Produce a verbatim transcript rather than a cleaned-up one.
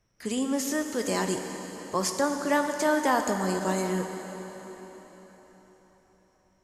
クリームスープであり、ボストンクラムチャウダーとも呼ばれる。